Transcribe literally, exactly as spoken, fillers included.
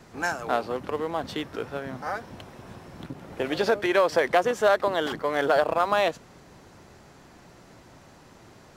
Nada, güey. Ah, soy el propio machito, está bien. ¿Ah? El bicho se tiró, se, casi se da con, el, con el, la rama esa.